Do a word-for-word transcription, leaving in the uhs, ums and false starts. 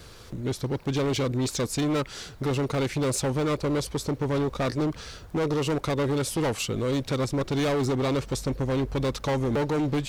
Jest to odpowiedzialność administracyjna, grożą kary finansowe, natomiast w postępowaniu karnym no, grożą kary o wiele surowsze. No i teraz materiały zebrane w postępowaniu podatkowym mogą być